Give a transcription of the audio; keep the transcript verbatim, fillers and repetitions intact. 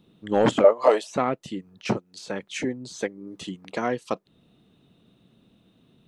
我想去沙田秦石邨盛田街佛